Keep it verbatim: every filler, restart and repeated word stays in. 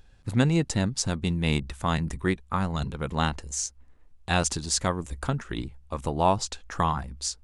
As many attempts have been made to find the great island of Atlantis as to discover the country of the lost tribes.